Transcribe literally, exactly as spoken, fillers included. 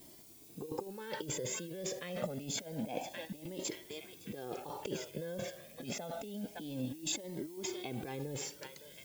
Glaucoma is a serious eye condition that damages the optic nerve, resulting in vision loss and blindness.